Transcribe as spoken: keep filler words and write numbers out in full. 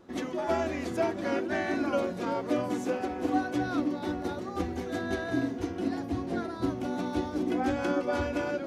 Giovanni, Sacanello, sabrosa. Guanabana dulce y azucarada. Guanabana